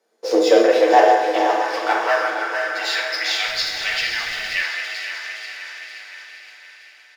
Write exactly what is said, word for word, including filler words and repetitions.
Función regional.